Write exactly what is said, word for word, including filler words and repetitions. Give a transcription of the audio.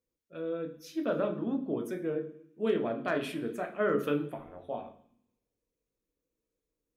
呃，基本上如果这个未完待续的在二分法的话，